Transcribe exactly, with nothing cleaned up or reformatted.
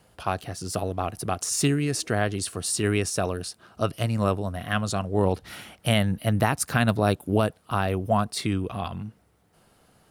podcast is all about. It's about serious strategies for serious sellers of any level in the Amazon world. And and that's kind of like what I want to um,